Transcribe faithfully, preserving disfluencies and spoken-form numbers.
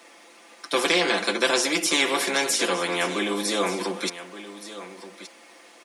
В то время, когда развитие и его финансирование были уделом группы